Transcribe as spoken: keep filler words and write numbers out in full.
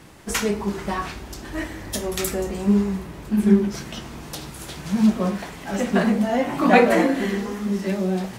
Свекута. Благодарим. Аз това е.